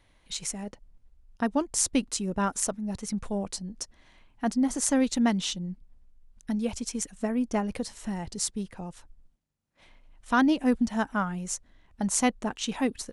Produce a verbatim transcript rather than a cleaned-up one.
she said. "I want to speak to you about something that is important and necessary to mention, and yet it is a very delicate affair to speak of." Fanny opened her eyes and said that she hoped that